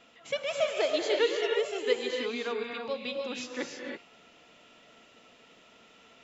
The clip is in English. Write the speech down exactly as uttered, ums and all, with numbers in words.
See, this is the issue. Don't you think this is the issue, you know, with people being too strict?